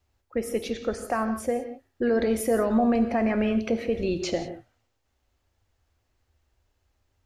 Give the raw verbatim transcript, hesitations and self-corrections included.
Queste circostanze lo resero momentaneamente felice.